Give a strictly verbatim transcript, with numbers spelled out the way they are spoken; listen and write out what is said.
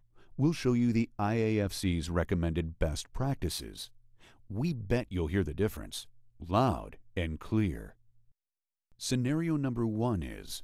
We'll show you the I A F C's recommended best practices. We bet you'll hear the difference, loud and clear. Scenario number one is,